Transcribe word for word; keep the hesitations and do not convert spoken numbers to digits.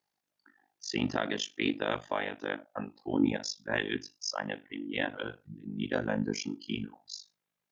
Zehn Tage später feierte "Antonias Welt" seine Premiere in den niederländischen Kinos.